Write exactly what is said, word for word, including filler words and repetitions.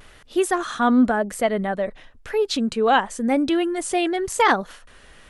"He's a humbug," said another, "preaching to us and then doing the same himself."